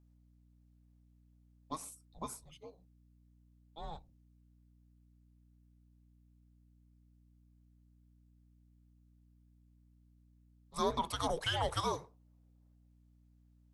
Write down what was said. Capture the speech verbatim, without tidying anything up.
بص بص شوف. مم. زي اندرتيكر وكين وكده.